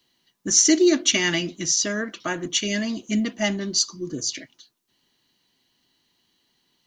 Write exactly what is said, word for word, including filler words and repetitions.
The City of Channing is served by the Channing Independent School District.